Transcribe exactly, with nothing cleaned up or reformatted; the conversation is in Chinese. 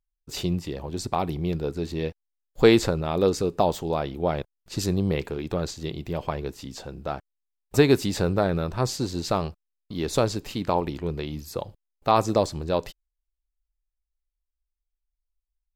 清洁，就是把里面的这些灰尘啊垃圾倒出来以外，其实你每隔一段时间一定要换一个集尘袋。这个集尘袋呢，它事实上也算是剃刀理论的一种。大家知道什么叫剃